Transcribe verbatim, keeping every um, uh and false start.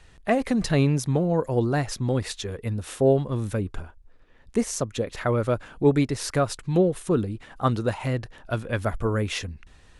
Air contains more or less moisture in the form of vapour. This subject, however, will be discussed more fully under the head of evaporation.